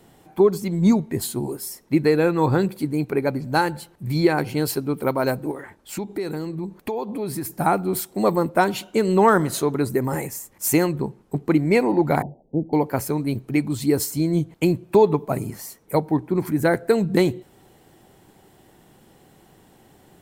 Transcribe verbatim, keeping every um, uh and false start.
quatorze mil pessoas, liderando o ranking de empregabilidade via Agência do Trabalhador, superando todos os estados com uma vantagem enorme sobre os demais, sendo o primeiro lugar em colocação de empregos via Cine em todo o país. É oportuno frisar também